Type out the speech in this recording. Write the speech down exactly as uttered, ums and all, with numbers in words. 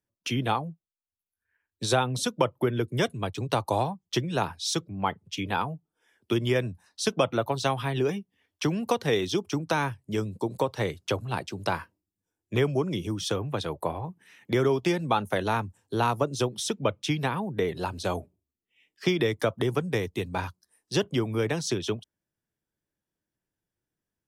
trí não. Dạng sức bật quyền lực nhất mà chúng ta có chính là sức mạnh trí não. Tuy nhiên, sức bật là con dao hai lưỡi. Chúng có thể giúp chúng ta nhưng cũng có thể chống lại chúng ta. Nếu muốn nghỉ hưu sớm và giàu có, điều đầu tiên bạn phải làm là vận dụng sức bật trí não để làm giàu. Khi đề cập đến vấn đề tiền bạc, rất nhiều người đang sử dụng